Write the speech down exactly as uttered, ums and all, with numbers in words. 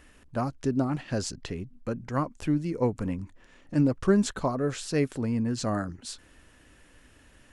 Dot did not hesitate, but dropped through the opening, and the prince caught her safely in his arms.